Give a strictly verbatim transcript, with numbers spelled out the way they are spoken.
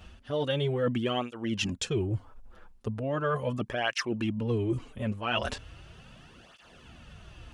held anywhere beyond the Region two, the border of the patch will be blue and violet.